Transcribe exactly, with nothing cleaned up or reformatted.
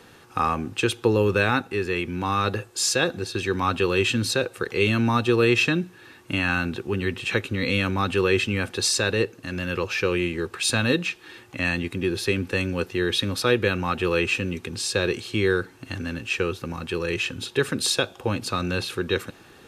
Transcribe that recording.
Um, just below that is a mod set. This is your modulation set for A M modulation. And when you're checking your A M modulation, you have to set it, and then it'll show you your percentage. And you can do the same thing with your single sideband modulation. You can set it here, and then it shows the modulation. So different set points on this for different